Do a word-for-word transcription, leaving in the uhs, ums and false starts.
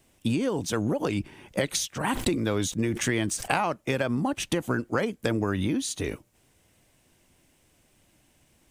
yields are really extracting those nutrients out at a much different rate than we're used to.